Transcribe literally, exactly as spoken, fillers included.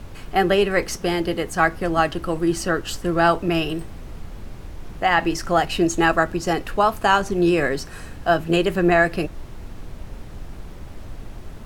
and later expanded its archaeological research throughout Maine. The Abbey's collections now represent twelve thousand years of Native American